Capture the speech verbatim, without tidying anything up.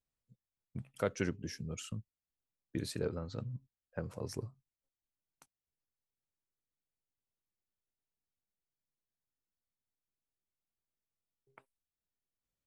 Kaç çocuk düşünürsün? Birisiyle evlensen en fazla.